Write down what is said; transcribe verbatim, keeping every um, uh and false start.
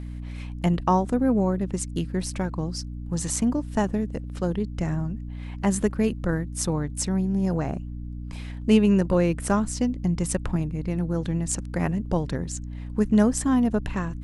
and all the reward of his eager struggles was a single feather that floated down as the great bird soared serenely away, leaving the boy exhausted and disappointed in a wilderness of granite boulders, with no sign of a path